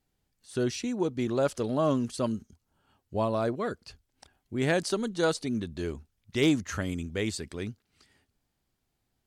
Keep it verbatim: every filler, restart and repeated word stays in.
so she would be left alone some while I worked. We had some adjusting to do, Dave training basically.